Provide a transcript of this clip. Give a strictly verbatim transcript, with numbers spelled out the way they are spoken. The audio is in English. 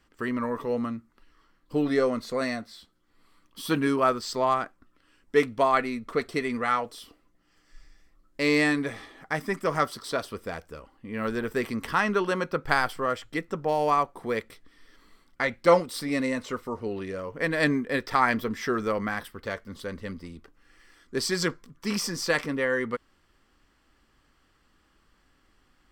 Freeman or Coleman. Julio and slants. Sanu out of the slot. Big-bodied, quick-hitting routes. And I think they'll have success with that, though. You know, that if they can kind of limit the pass rush, get the ball out quick, I don't see an answer for Julio. And, and at times, I'm sure they'll max protect and send him deep. This is a decent secondary, but